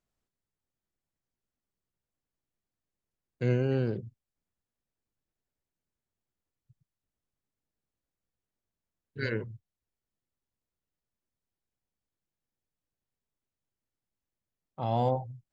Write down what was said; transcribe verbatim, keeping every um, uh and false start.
嗯，嗯，哦。